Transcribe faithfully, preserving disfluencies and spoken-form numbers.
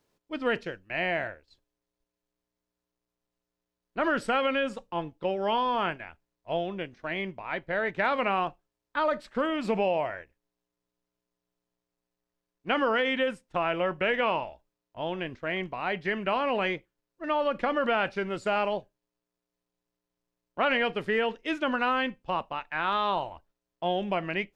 with Richard Mares. Number seven is Uncle Ron, owned and trained by Perry Kavanaugh. Alex Cruz aboard. Number eight is Tyler Biggle, owned and trained by Jim Donnelly. Ronaldo Cumberbatch in the saddle. Running out the field is number nine, Papa Al, owned by Monique